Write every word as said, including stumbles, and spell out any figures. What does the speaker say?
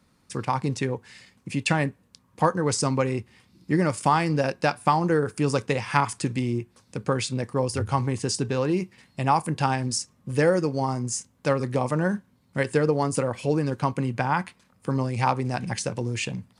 we're talking to, if you try and partner with somebody, you're going to find that that founder feels like they have to be the person that grows their company to stability. And oftentimes they're the ones that are the governor, right? They're the ones that are holding their company back from really having that next evolution.